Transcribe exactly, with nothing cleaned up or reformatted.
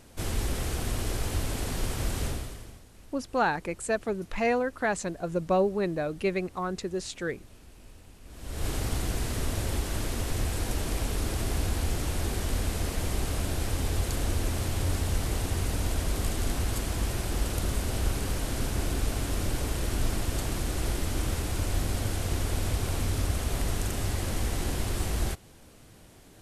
was black except for the paler crescent of the bow window giving onto the street.